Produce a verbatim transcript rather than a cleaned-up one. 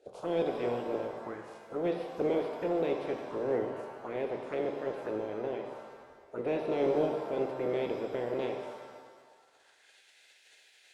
The pride of the Ordnance West, who is the most ill-natured groom I ever came across in my life, and there's no more fun to be made of the Baroness.